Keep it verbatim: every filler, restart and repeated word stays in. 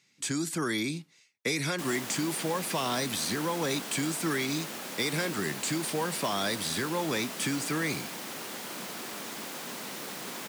two three. eight hundred, two four five, zero eight two three. eight hundred, two four five, zero eight two three.